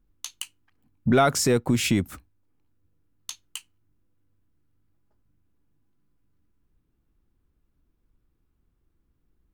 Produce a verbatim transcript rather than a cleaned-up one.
Black circle shape.